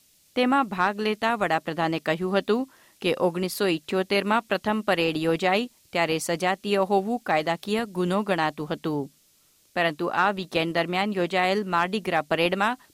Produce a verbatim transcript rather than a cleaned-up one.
તેમાં ભાગ લેતા વડાપ્રધાને કહ્યું હતું કે ઓગણીસો ઇઠ્યોતેરમાં પ્રથમ પરેડ યોજાઈ ત્યારે સજાતીય હોવું કાયદાકીય ગુનો ગણાતું હતું, પરંતુ આ વીકેન્ડ દરમિયાન યોજાયેલ માર્ડી ગ્રા પરેડમાં